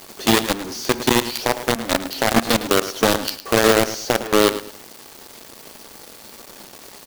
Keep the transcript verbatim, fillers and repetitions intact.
appeared in the city, shopping and chanting their strange prayers, several